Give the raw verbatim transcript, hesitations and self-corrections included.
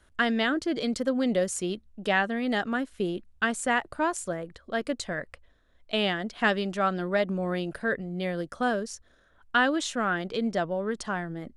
I mounted into the window seat, gathering up my feet. I sat cross-legged like a Turk, and, having drawn the red moreen curtain nearly close, I was shrined in double retirement.